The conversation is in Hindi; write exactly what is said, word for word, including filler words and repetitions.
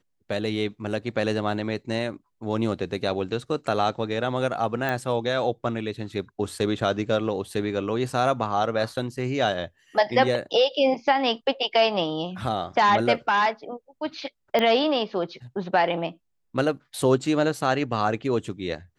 पहले ये मतलब कि पहले ज़माने में इतने वो नहीं होते थे, क्या बोलते हैं उसको, तलाक वगैरह, मगर अब ना ऐसा हो गया है ओपन रिलेशनशिप, उससे भी शादी कर लो उससे भी कर लो, ये सारा बाहर वेस्टर्न से ही आया है। मतलब इंडिया। एक इंसान एक पे टिका ही नहीं है। हाँ चार से मतलब पांच उनको कुछ रही नहीं सोच उस बारे में। मतलब सोची मतलब सारी बाहर की हो चुकी है।